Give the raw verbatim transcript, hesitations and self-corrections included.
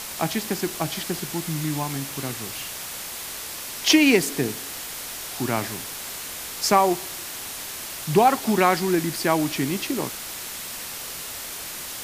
Aceștia se, aceștia se pot numi oameni curajoși. Ce este curajul? Sau doar curajul le lipsea ucenicilor?